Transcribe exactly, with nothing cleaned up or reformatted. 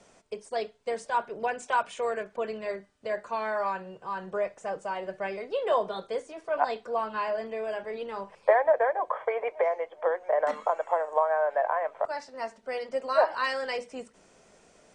it's like they're stop one stop short of putting their, their car on, on bricks outside of the front yard. You know about this. You're from, like, Long Island or whatever, you know. There are no, there are no crazy bandaged birdmen on, on the part of Long Island that I am from. The question has to print. Did Long yeah. Island iced teas